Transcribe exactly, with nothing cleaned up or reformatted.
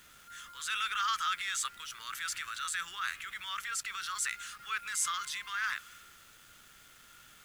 उसे लग रहा था कि ये सब कुछ मॉर्फियस की वजह से हुआ है, क्योंकि मॉर्फियस की वजह से वो इतने साल जी पाया है।